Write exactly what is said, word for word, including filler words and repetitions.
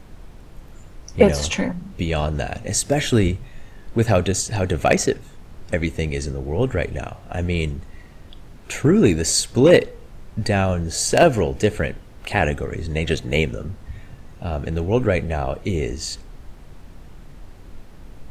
You it's know, true. Beyond that, especially with how dis- how divisive everything is in the world right now. I mean, truly the split down several different categories, and they just name them, um, in the world right now is